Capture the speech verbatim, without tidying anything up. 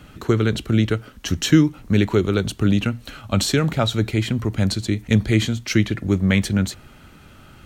equivalents per liter to two milliequivalents per liter on serum calcification propensity in patients treated with maintenance.